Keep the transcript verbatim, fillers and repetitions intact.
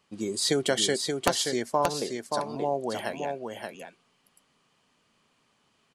然笑着說不是荒年，怎麼會喫人。